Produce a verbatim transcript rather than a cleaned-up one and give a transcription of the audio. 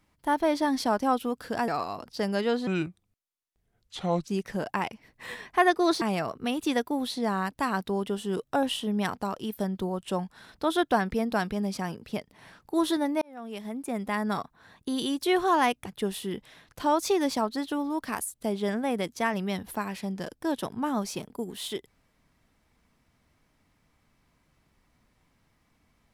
搭配上小跳猪可爱的，整个就是超级可爱。他的故事还有每一集的故事啊，大多就是二十秒到一分多钟，都是短篇短篇的小影片。故事的内容也很简单哦，以一句话来讲，就是淘气的小蜘蛛卢卡斯在人类的家里面发生的各种冒险故事。